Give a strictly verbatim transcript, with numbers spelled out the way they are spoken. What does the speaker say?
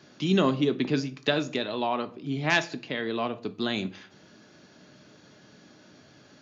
Dino here, because he does get a lot of, he has to carry a lot of the blame.